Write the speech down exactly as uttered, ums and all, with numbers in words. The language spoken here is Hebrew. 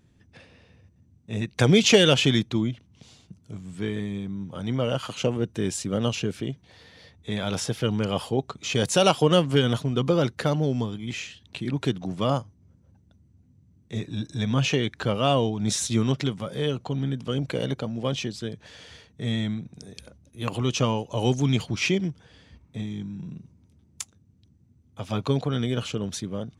תמיד שאלה של עיתוי, ואני מארח עכשיו את סיוון הר-שפי, על הספר מרחוק, שיצא לאחרונה, ואנחנו נדבר על כמה הוא מרגיש, כאילו כתגובה, למה שקרה, או ניסיונות לבאר, כל מיני דברים כאלה, כמובן שזה, יכול להיות שהרוב הוא ניחושים, אבל קודם כל אני אגיד לך שלום סיוון.